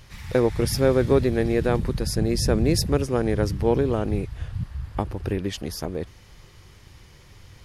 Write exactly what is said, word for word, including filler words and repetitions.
Evo, kroz sve ove godine nijedan puta se nisam ni smrzla, ni razbolila, ni, a poprilični sam već.